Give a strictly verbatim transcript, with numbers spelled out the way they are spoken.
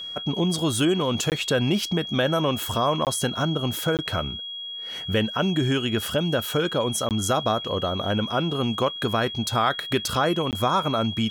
hatten unsere Söhne und Töchter nicht mit Männern und Frauen aus den anderen Völkern. Wenn Angehörige fremder Völker uns am Sabbat oder an einem anderen gottgeweihten Tag Getreide und Waren anbieten,